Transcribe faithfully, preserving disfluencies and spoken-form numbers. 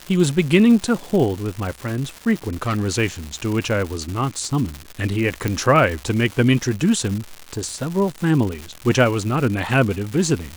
He was beginning to hold with my friends frequent conversations to which I was not summoned, and he had contrived to make them introduce him to several families which I was not in the habit of visiting.